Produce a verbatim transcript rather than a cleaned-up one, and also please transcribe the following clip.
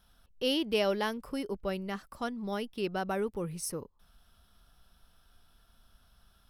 এই দেও লাঙখুই উপন্যাসখন মই কেইবাবাৰো পঢ়িছোঁ